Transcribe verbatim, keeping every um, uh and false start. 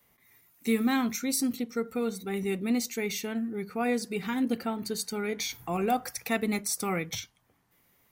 The amount recently proposed by the administration requires behind-the-counter storage or locked cabinet storage.